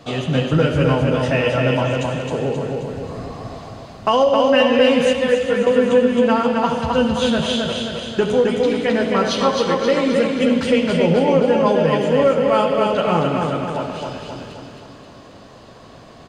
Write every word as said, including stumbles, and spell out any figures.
Is met bluffen over de geest aan de macht. Al mijn leeftijd verloren na achtenzestig. De politiek en het maatschappelijk leven ingingen behoorden al bij voorwaarden te aan.